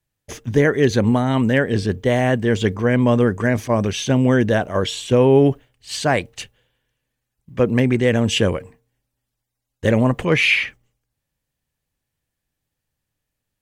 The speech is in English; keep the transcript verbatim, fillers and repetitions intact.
There is a mom, there is a dad, there's a grandmother, a grandfather somewhere that are so psyched, but maybe they don't show it. They don't want to push.